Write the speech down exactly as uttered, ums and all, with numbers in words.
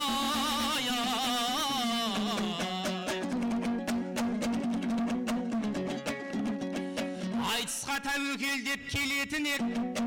айтысқа тәуекел деп келетін ек